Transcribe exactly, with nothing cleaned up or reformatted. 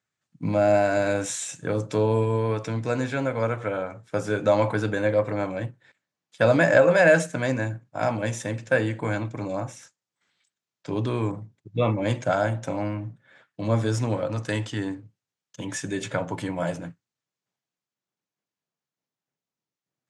Mas eu tô, tô me planejando agora pra fazer, dar uma coisa bem legal pra minha mãe. Que ela, me- ela merece também, né? A mãe sempre tá aí correndo por nós. Tudo, tudo a mãe tá, então uma vez no ano tem que, tem que se dedicar um pouquinho mais, né?